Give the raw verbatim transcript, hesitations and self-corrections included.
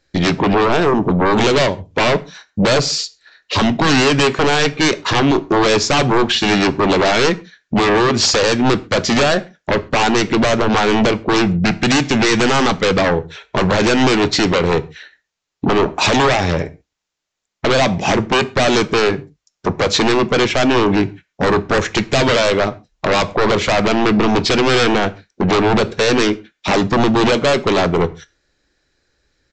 को जो है उनको भोग लगाओ पाओ। बस हमको ये देखना है कि हम वैसा भोग श्री जी को लगाए जो रोज सहज में पच जाए और पाने के बाद हमारे अंदर कोई विपरीत वेदना ना पैदा हो और भजन में रुचि बढ़े। मानो हलवा है, अगर आप भरपेट पा लेते हैं तो पचने में परेशानी होगी और पौष्टिकता बढ़ाएगा। और आपको अगर साधन में ब्रह्मचर्य में रहना है तो जरूरत है नहीं, फालतू में बोझा का कुला दो।